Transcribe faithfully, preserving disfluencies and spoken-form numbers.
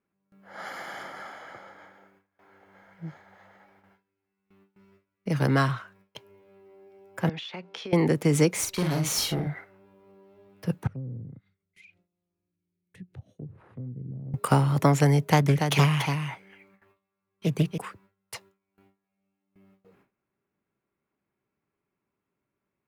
Et remarque comme chacune de tes expirations te plonge plus profondément encore dans un état de calme et d'écoute.